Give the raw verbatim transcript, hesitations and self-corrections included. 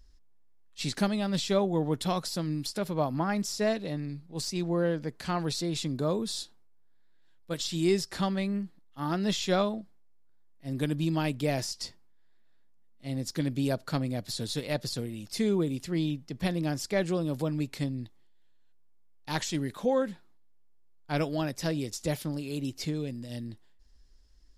she's coming on the show where we'll talk some stuff about mindset, and we'll see where the conversation goes. But she is coming on the show and going to be my guest. And it's going to be upcoming episodes. So episode eighty-two, eighty-three, depending on scheduling of when we can actually record. I don't want to tell you it's definitely eighty-two and then